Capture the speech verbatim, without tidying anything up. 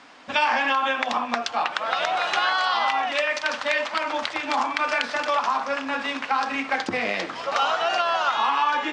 का है नाम मोहम्मद का। आज एक स्टेज पर मुफ्ती मोहम्मद अरशद और हाफिज नजीम कादरी इकट्ठे हैं।